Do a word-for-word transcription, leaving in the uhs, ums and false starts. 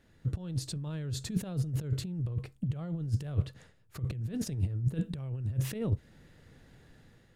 points to Meyer's two thousand thirteen book, Darwin's Doubt, for convincing him that Darwin had failed.